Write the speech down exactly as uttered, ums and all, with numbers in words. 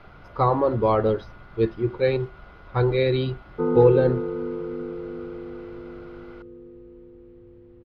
common borders with Ukraine, Hungary, Poland,